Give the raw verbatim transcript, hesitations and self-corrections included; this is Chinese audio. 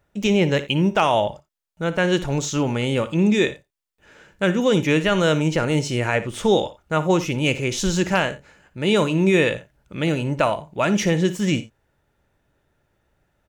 一点点的引导，那但是同时我们也有音乐。那如果你觉得这样的冥想练习还不错，那或许你也可以试试看，没有音乐，没有引导，完全是自己